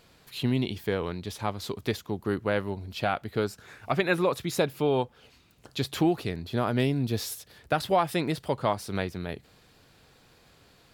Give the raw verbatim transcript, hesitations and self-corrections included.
community feel and just have a sort of Discord group where everyone can chat, because I think there's a lot to be said for just talking. Do you know what I mean? Just that's why I think this podcast is amazing, mate.